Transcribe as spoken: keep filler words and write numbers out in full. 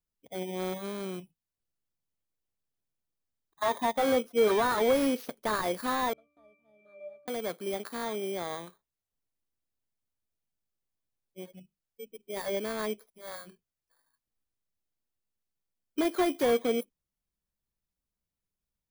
嗯，อ๋อเขาก็เลยคือว่าอุ้ยจ่ายค่าก็เลยแบบเลี้ยงข้าวอย่างนี้เหรอเออที่จริงๆเออน่ารักงามไม่ค่อยเจอคน